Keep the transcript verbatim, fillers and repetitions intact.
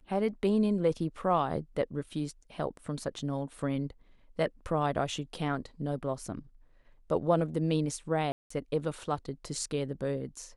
Had it been in Letty pride that refused help from such an old friend, that pride I should count no blossom, but one of the meanest rags that ever fluttered to scare the birds.